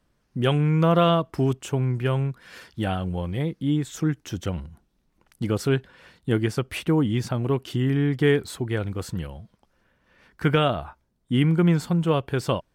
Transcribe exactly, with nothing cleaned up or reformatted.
명나라 부총병 양원의 이 술주정, 이것을 여기서 필요 이상으로 길게 소개하는 것은요, 그가 임금인 선조 앞에서